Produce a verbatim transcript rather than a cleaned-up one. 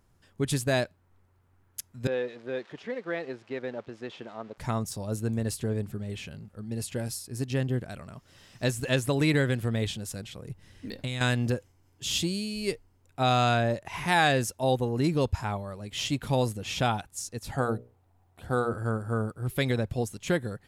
which is that the the Katrina Grant is given a position on the council as the Minister of Information, or Ministress. Is it gendered? I don't know. As as the leader of information, essentially. Yeah. And she uh, has all the legal power. Like, she calls the shots. It's her her her her her finger that pulls the trigger.